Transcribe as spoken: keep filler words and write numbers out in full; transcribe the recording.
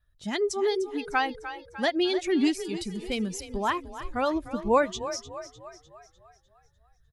Gentlemen, he cried, let me introduce you to the famous Black Pearl of the Borgias.